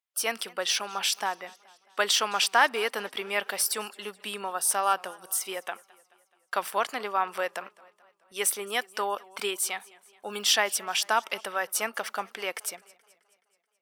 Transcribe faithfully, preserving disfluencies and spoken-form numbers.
оттенки в большом масштабе. В большом масштабе это, например, костюм любимого салатового цвета. Комфортно ли вам в этом? Если нет, то третье. Уменьшайте масштаб этого оттенка в комплекте.